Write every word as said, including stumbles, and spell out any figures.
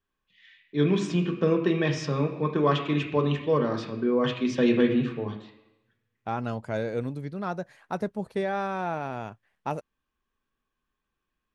Eu não sinto tanta imersão quanto eu acho que eles podem explorar, sabe? Eu acho que isso aí vai vir forte. Ah, não, cara, eu não duvido nada. Até porque a, a